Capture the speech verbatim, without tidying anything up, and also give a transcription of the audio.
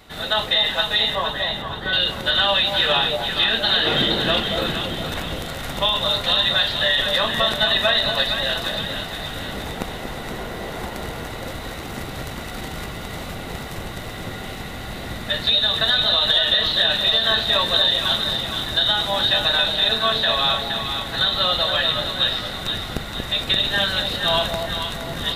長野県羽鳥方面くなな号行きはじゅうしちじろっぷん、ホーム通りましてよんばん乗り場にお越しください。次の金沢で列車切れなしを行います。なな号車からきゅう号車は金沢止まりです。気になる人の